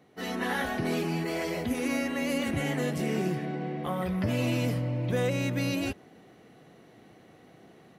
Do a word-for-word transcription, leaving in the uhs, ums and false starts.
I needed healing energy on me, baby.